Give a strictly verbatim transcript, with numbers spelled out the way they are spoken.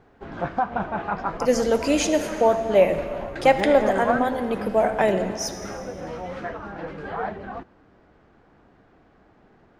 It is the location of Port Blair, capital of the Andaman and Nicobar Islands.